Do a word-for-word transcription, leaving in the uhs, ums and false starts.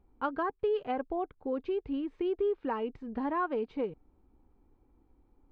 Agatti airport કોચીથી સીધી flights ધરાવે છે.